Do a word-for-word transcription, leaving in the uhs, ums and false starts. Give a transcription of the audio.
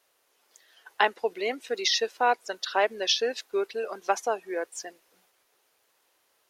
Ein Problem für die Schifffahrt sind treibende Schilfgürtel und Wasserhyazinthen.